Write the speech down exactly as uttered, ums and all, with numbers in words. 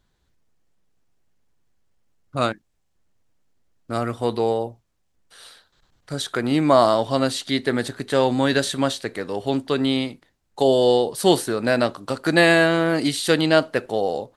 はい。なるほど。確かに今お話聞いてめちゃくちゃ思い出しましたけど、本当に、こう、そうっすよね。なんか学年一緒になってこ